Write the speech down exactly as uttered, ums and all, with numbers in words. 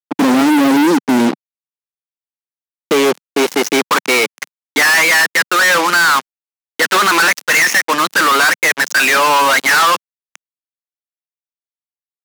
probando ahí. Y... Sí, sí, sí, sí, porque ya, ya, ya tuve una, ya tuve una mala experiencia con un celular que me salió dañado.